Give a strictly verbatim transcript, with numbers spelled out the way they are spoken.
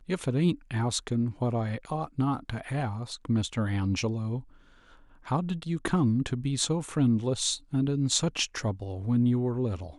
If it ain't askin' what I ought not to ask, Mister Angelo, how did you come to be so friendless and in such trouble when you were little?"